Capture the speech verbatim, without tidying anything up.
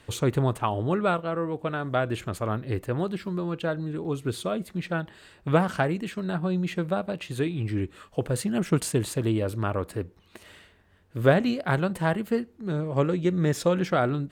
سایت ما تعامل برقرار بکنن، بعدش مثلا اعتمادشون به ما جلب میشه، عضو سایت میشن و خریدشون نهایی میشه و بعد چیزای اینجوری. خب پس اینم شد سلسله ای از مراتب. ولی الان تعریف، حالا یه مثالش رو الان